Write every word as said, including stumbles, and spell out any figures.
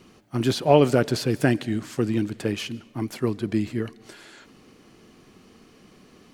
I'm just all of that to say thank you for the invitation. I'm thrilled to be here.